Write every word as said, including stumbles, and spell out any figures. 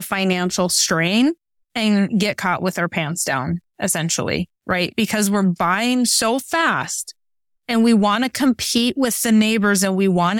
financial strain and get caught with our pants down, essentially, right? Because we're buying so fast and we want to compete with the neighbors and we want